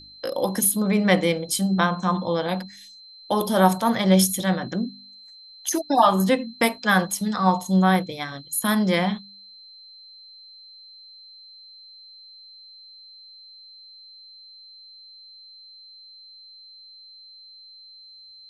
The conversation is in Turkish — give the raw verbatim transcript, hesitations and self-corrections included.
O kısmı bilmediğim için ben tam olarak o taraftan eleştiremedim. Çok azıcık beklentimin altındaydı yani. Sence?